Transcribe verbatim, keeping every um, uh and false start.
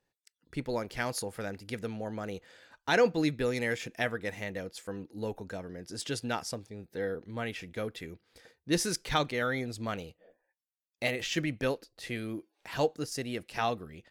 people on council for them to give them more money. I don't believe billionaires should ever get handouts from local governments. It's just not something that their money should go to. This is Calgarians' money, and it should be built to help the city of Calgary,